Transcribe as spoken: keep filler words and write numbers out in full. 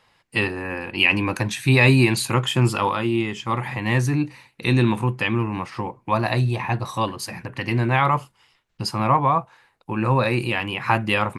آه، يعني ما كانش فيه اي انستراكشنز او اي شرح نازل ايه اللي المفروض تعمله للمشروع ولا اي حاجه خالص. احنا ابتدينا نعرف في سنه رابعه، واللي هو ايه يعني حد يعرف